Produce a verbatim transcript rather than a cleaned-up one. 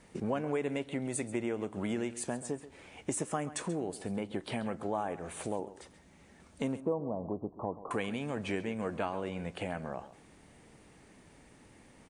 One way to make your music video look really expensive is to find tools to make your camera glide or float. In film language, it's called craning or jibbing or dollying the camera.